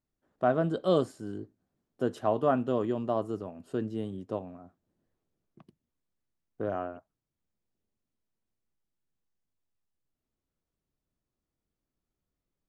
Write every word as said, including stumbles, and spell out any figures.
百分之二十的桥段都有用到这种瞬间移动啊。对啊，